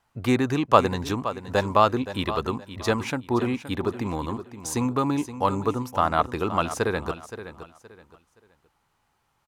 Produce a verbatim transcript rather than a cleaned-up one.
ഗിരിധിൽ പതിനഞ്ചും ധൻബാദിൽ ഇരുപതും ജംഷഡ്പൂരിൽ ഇരുപത്തിമൂന്നും സിങ്ബമിൽ ഒൻപതും സ്ഥാനാർത്ഥികൾ മത്സരരംഗത്ത്.